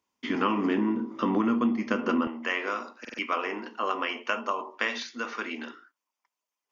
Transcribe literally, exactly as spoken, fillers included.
Tradicionalment amb una quantitat de mantega equivalent a la meitat del pes de farina.